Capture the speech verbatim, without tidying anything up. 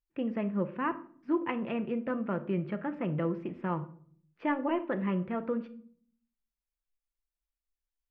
kinh doanh hợp pháp, giúp anh em yên tâm vào tiền cho các sảnh đấu xịn sò. Trang web vận hành theo tôn